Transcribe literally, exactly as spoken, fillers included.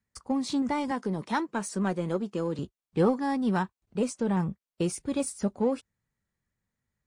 スコンシン大学のキャンパスまで伸びており、両側にはレストラン、エスプレッソコーヒー